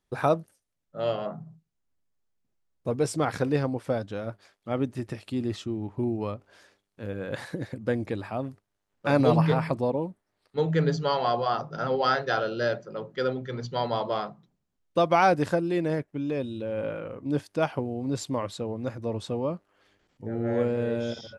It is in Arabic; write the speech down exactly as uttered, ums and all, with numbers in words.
الحظ. اه. طب اسمع، خليها مفاجأة. ما بدي تحكي لي شو هو. آه، بنك الحظ. طب أنا راح ممكن أحضره. ممكن نسمعه مع بعض، انا هو عندي على اللاب، لو كده ممكن نسمعه مع بعض. طب عادي، خلينا هيك بالليل، آه، بنفتح وبنسمعه سوا، بنحضره سوا. تمام و... ماشي.